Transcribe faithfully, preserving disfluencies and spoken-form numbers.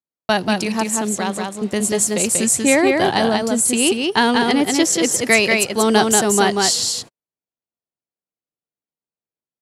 But we do have some Brazelton business faces here that I love to see. Um, and it's just, it's great. It's blown up so much.